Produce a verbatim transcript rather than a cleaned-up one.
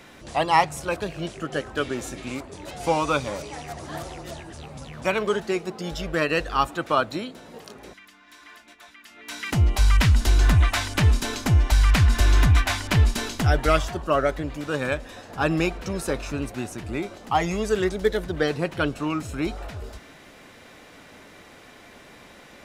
and acts like a heat protector basically for the hair. Then I'm going to take the T G Bearhead After Party. I brush the product into the hair and make two sections basically. I use a little bit of the Bearhead Control Freak.